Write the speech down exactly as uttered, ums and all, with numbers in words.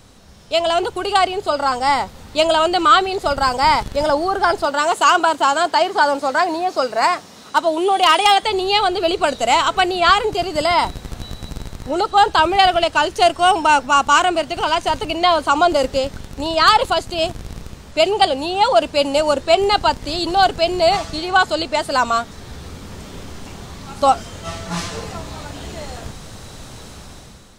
எங்களை வந்து குடிகாரின்னு சொல்றாங்க, எங்களை வந்து மாமின்னு சொல்றாங்க, எங்களை ஊர்கான்னு சொல்றாங்க, சாம்பார் சாதம் தயிர் சாதம்னு சொல்றாங்க. நீயே சொல்ற, அப்ப உன்னுடைய அடையாளத்தை நீயே வந்து வெளிப்படுத்துற. அப்ப நீ யாருன்னு தெரியுதுல? உனக்கும் தமிழர்களுடைய கல்ச்சருக்கும் பாரம்பரியத்துக்கும் கலாச்சாரத்துக்கு என்ன சம்மந்தம் இருக்கு? நீ யாரு ஃபர்ஸ்ட்? பெண்கள், நீயே ஒரு பெண்ணு, ஒரு பெண்ணை பத்தி இன்னொரு பெண்ணு இழிவா சொல்லி பேசலாமா?